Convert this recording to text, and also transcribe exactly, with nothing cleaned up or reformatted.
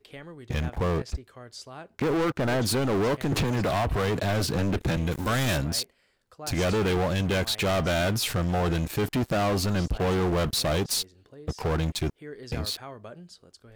camera, we do have an S D card slot. Getwork and Adzuna will continue to operate as independent brands. Together, they will index job ads from more than fifty thousand employer websites, according to Here is our power button, so let's go ahead.